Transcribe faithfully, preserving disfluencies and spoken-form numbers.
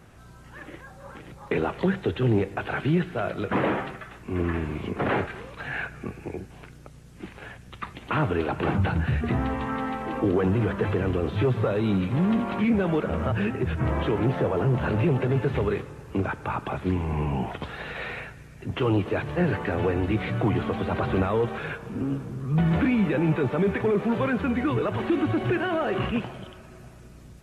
El apuesto Johnny atraviesa... La... Mm. Abre la puerta. Wendy lo está esperando ansiosa y enamorada. Johnny se abalanza ardientemente sobre las papas. Mm. Johnny se acerca a Wendy, cuyos ojos apasionados brillan intensamente con el fulgor encendido de la pasión desesperada. Y...